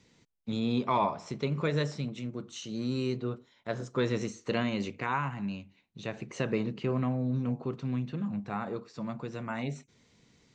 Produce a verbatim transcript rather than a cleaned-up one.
E, ó, se tem coisa assim de embutido, essas coisas estranhas de carne, já fique sabendo que eu não, não curto muito, não, tá? Eu sou uma coisa mais.